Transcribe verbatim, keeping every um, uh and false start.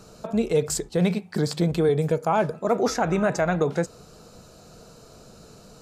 अपनी एक्स यानी कि क्रिस्टीन की वेडिंग का कार्ड और अब उस शादी में अचानक डॉक्टर